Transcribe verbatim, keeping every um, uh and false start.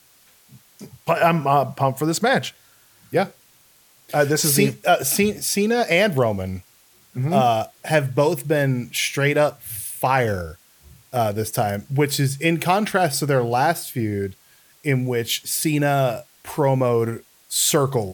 I'm uh, pumped for this match. Yeah. Uh, this is C- the uh, C- Cena and Roman mm-hmm. uh, have both been straight up fire uh, this time, which is in contrast to their last feud in which Cena promoted Circle